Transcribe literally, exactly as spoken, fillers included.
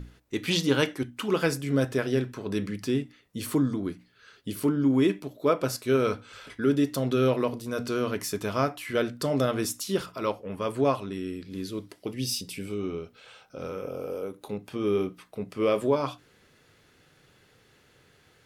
Et puis je dirais que tout le reste du matériel pour débuter, il faut le louer. Il faut le louer, pourquoi ? Parce que le détendeur, l'ordinateur, et cetera, tu as le temps d'investir. Alors, on va voir les, les autres produits, si tu veux, euh, qu'on peut, qu'on peut avoir.